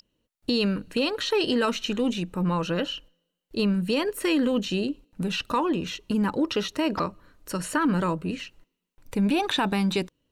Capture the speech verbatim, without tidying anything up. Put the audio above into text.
Im większej ilości ludzi pomożesz, im więcej ludzi wyszkolisz i nauczysz tego, co sam robisz, tym większa będzie